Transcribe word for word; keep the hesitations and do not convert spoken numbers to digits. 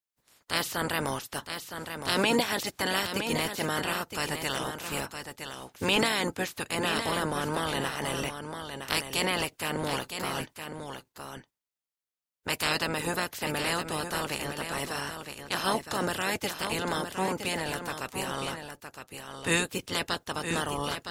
Tai Sanremosta. Tai minne hän sitten lähtikin etsimään rahakkaita tilauksia. Minä en pysty enää olemaan mallina hänelle tai kenellekään muullekaan. Me käytämme hyväksemme leutoa talvi-iltapäivää ja haukkaamme raitista ilmaan kruun pienellä takapihalla. Pyykit lepattavat narulla.